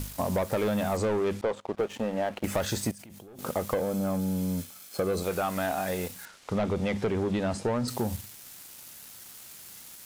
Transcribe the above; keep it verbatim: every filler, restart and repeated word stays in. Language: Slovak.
batalióne Azov je to skutočne nejaký fašistický pluk, ako o ňom sa dozvedáme aj tu od niektorých ľudí na Slovensku?